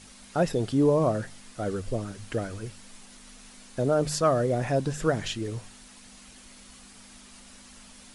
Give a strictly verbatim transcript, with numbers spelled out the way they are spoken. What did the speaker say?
"I think you are," I replied dryly. "And I'm sorry I had to thrash you."